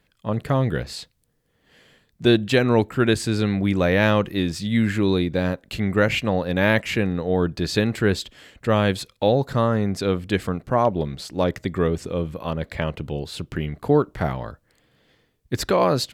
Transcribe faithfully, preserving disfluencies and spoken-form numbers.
on Congress. The general criticism we lay out is usually that congressional inaction or disinterest drives all kinds of different problems, like the growth of unaccountable Supreme Court power. It's caused